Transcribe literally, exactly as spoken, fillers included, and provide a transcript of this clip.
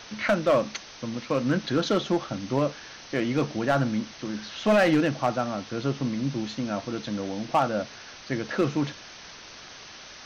看到怎么说，能折射出很多就一个国家的民，就说来有点夸张啊，折射出民族性啊或者整个文化的这个特殊